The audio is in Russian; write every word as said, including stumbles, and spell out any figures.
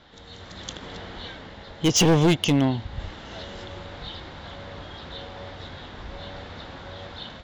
Я тебя выкину